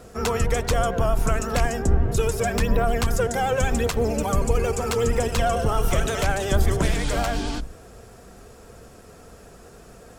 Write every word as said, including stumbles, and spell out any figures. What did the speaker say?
Ngoyiga chapa frontline, so sending down your sakal and the puma. Bola ngoyiga chapa frontline, if you wake up.